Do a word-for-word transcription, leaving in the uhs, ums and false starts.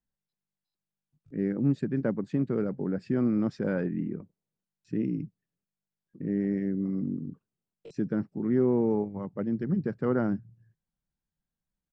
Eh, un setenta por ciento de la población no se ha adherido, ¿sí? Eh, Se transcurrió aparentemente hasta ahora